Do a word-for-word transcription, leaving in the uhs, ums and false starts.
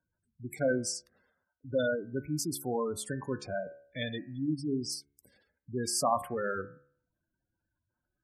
because the the piece is for string quartet, and it uses this software